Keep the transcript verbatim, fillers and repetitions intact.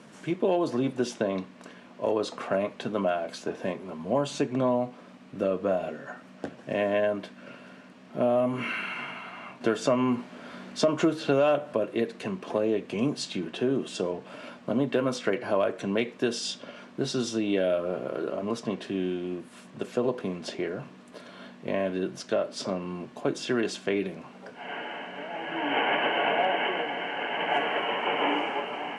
People always leave this thing always cranked to the max. They think the more signal, the better. And um, there's some some truth to that, but it can play against you too. So let me demonstrate how I can make this. This is the, uh, I'm listening to the Philippines here, and it's got some quite serious fading.